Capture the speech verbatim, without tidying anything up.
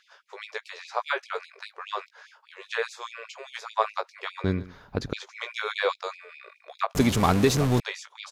국민들께 이제 사과를 드렸는데, 물론 윤재순 총무비서관 같은 경우는 아직까지 국민들의 어떤 뭐 납득이 좀 안 되시는 부분도 있을 것 같습니다.